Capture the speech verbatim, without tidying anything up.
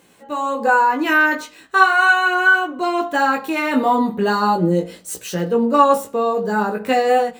poganiać, a bo takie mam plany, sprzedam gospodarkę